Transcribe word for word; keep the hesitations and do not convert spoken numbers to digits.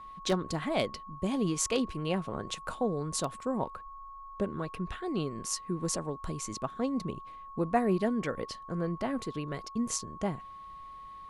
jumped ahead, barely escaping the avalanche of coal and soft rock. But my companions, who were several paces behind me, were buried under it and undoubtedly met instant death.